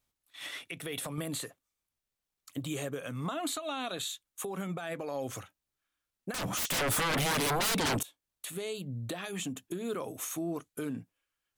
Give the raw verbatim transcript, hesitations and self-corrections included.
Ik weet van mensen die hebben een maandsalaris voor hun Bijbel over. Nou, stel voor hier in Nederland tweeduizend euro voor een